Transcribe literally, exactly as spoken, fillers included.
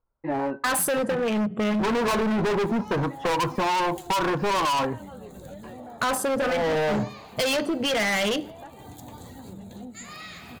Eh, Assolutamente. L'unico limite che esiste lo possiamo porre solo noi. Assolutamente. Eh... E io ti direi